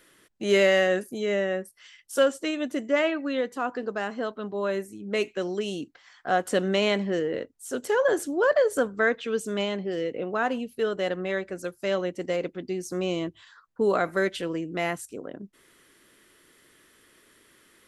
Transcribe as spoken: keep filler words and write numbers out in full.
Yes, yes. So, Stephen, today we are talking about helping boys make the leap uh, to manhood. So, tell us, what is a virtuous manhood, and why do you feel that Americans are failing today to produce men who are virtually masculine?